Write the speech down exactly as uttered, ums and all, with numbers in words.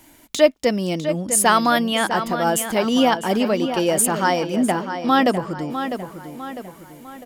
ವಿಟ್ರೆಕ್ಟಮಿಯನ್ನು ಸಾಮಾನ್ಯ ಅಥವಾ ಸ್ಥಳೀಯ ಅರಿವಳಿಕೆಯ ಸಹಾಯದಿಂದ ಮಾಡಬಹುದು.